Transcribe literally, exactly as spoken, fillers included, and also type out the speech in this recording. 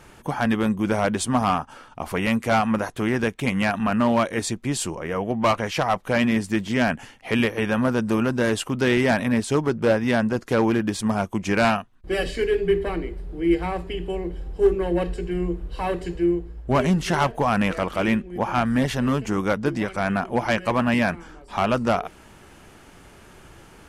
ku xaniban gudaha dhismaha. Afhayeenka madaxtooyada Kenya Manoa Esipisu ayaa ugu baaqay shacabka inay isdejiyaan xilli ciidamada dawladda ay isku dayayaan inay soo badbaadiyaan dadka weli dhismaha ku jira. There shouldn't be panic. We have people who know what to do, how to do. Waa in shacabku aanay qalqalin. Waxaa meesha noo jooga dad yaqaana waxay qabanayaan xaaladda